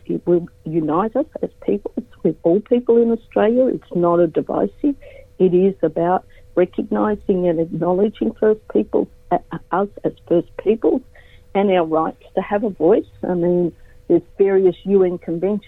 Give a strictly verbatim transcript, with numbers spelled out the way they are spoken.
It will unite us as people. It's with all people in Australia. It's not a divisive. It is about recognising and acknowledging First Peoples, uh, us as First Peoples, and our rights to have a voice. I mean, there's various U N conventions